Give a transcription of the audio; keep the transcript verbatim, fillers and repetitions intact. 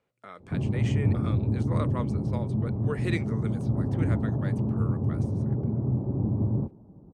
uh, pagination. Um, there's a lot of problems that it solves, but we're hitting the limits of like two and a half megabytes per request a second.